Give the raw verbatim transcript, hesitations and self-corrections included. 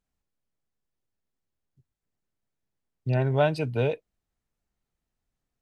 Yani bence de